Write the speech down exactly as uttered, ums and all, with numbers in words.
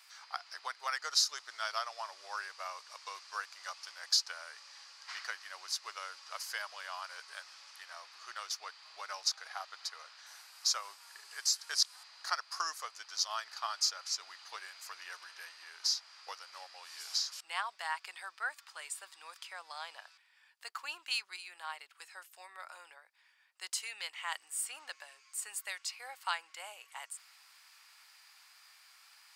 I, when, when I go to sleep at night, I don't want to worry about a boat breaking up the next day, because, you know, with, with a, a family on it, and, you know, who knows what, what else could happen to it. So it's, it's kind of proof of the design concepts that we put in for the everyday use, or the normal use. Now back in her birthplace of North Carolina, the Queen Bee reunited with her former owner. The two men hadn't seen the boat since their terrifying day at